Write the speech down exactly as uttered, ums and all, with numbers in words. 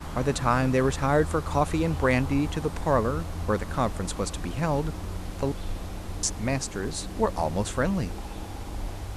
By the time they retired for coffee and brandy to the parlor where the conference was to be held, the masters were almost friendly.